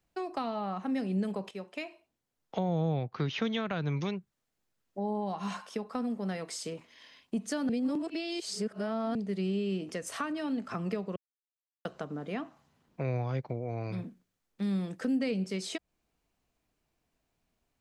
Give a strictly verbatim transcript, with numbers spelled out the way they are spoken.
효가 한 명 있는 거 기억해? 어어, 그 효녀라는 분? 어, 아, 기억하는구나, 역시. 있잖아, 민노비 시간들이 이제 사 년 간격으로 단 말이야? 어, 아이고, 어. 응. 음, 근데 이제